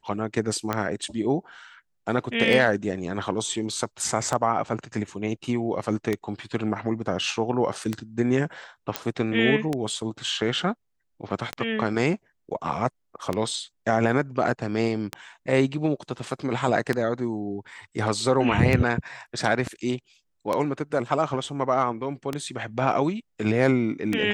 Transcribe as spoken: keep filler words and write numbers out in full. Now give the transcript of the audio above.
قناه كده اسمها اتش بي او. انا كنت امم. قاعد يعني، انا خلاص يوم السبت الساعه سبعة قفلت تليفوناتي وقفلت الكمبيوتر المحمول بتاع الشغل وقفلت الدنيا، طفيت النور امم. ووصلت الشاشه وفتحت امم. القناه وقعدت خلاص. اعلانات بقى تمام، آه، يجيبوا مقتطفات من الحلقه كده يقعدوا يهزروا معانا، مش عارف ايه. واول ما تبدا الحلقه خلاص هم بقى عندهم بوليسي بحبها قوي، اللي هي ال- ال-